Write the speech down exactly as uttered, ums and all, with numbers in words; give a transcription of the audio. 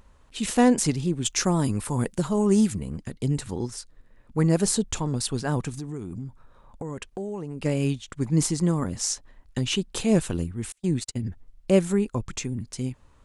She fancied he was trying for it the whole evening at intervals, whenever Sir Thomas was out of the room, or at all engaged with Missus Norris, and she carefully refused him every opportunity.